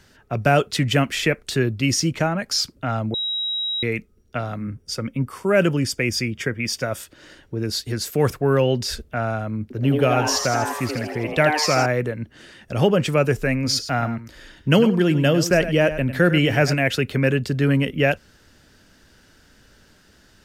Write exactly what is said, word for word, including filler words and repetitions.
about to jump ship to D C Comics, um, where he create um, some incredibly spacey, trippy stuff with his, his Fourth World, um, the New Gods stuff. He's going to create Darkseid and, and a whole bunch of other things. Um, no, no one really knows, knows that yet, and, and Kirby, Kirby hasn't actually committed to doing it yet.